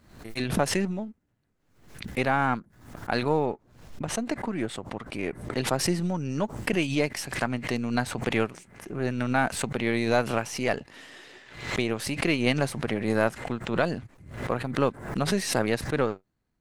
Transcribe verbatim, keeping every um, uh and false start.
El fascismo era algo bastante curioso porque el fascismo no creía exactamente en una superior, en una superioridad racial, pero sí creía en la superioridad cultural. Por ejemplo, no sé si sabías, pero